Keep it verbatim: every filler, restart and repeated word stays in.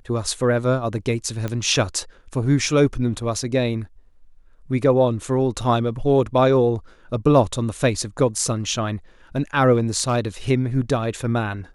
To us forever are the gates of heaven shut, for who shall open them to us again? We go on for all time, abhorred by all, a blot on the face of God's sunshine, an arrow in the side of him who died for man.